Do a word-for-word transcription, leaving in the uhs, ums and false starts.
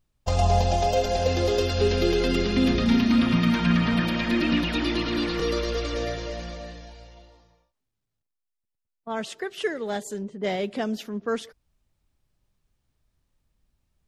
Our scripture lesson today comes from First